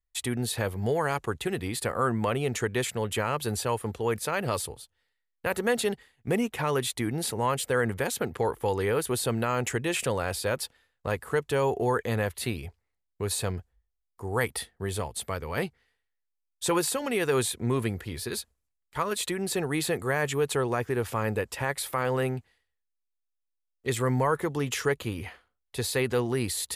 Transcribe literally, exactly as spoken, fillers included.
Students have more opportunities to earn money in traditional jobs and self-employed side hustles. Not to mention, many college students launch their investment portfolios with some non-traditional assets like crypto or N F T, with some great results, by the way. So with so many of those moving pieces, college students and recent graduates are likely to find that tax filing is remarkably tricky, to say the least.